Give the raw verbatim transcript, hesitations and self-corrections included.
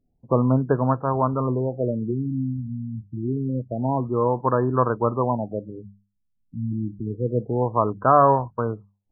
Actualmente, ¿cómo está jugando en la Liga Colombiana? Sí, estamos, yo por ahí lo recuerdo, bueno, pues, y pienso que tuvo Falcao, pues